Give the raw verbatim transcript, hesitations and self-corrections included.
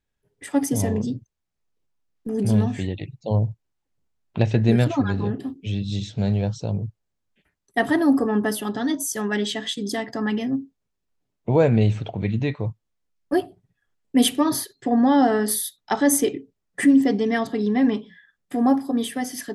Je crois que c'est Ouais, samedi ou ouais, il faut y dimanche. aller vite, hein. La fête des Le mères, soir, je on a voulais encore dire. le temps. J'ai dit son anniversaire, mais... Après, nous, on commande pas sur Internet, si on va les chercher direct en magasin. Ouais, mais il faut trouver l'idée, quoi. Oui, mais je pense, pour moi, euh, s- après, c'est qu'une fête des mères, entre guillemets, mais pour moi, premier choix, ce serait